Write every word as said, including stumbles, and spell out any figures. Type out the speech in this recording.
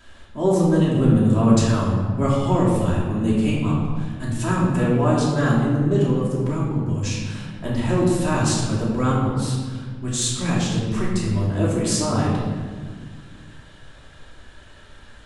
All the men and women of our town were horrified when they came up and found their wise man in the middle of the bramble bush and held fast by the brambles, which scratched and pricked him on every side.